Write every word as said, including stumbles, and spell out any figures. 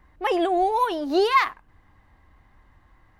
ไม่รู้เหี้ย